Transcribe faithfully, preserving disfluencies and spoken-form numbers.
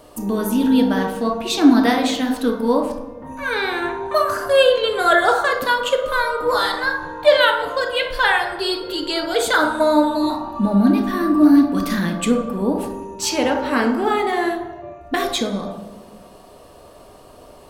بازی روی برفا پیش مادرش رفت و گفت من خیلی ناراحتم که پنگوئنم. دلم میخواد یه پرنده دیگه باشم ماما. مامان پنگوئن با تعجب گفت چرا پنگوئنم؟ بچه ها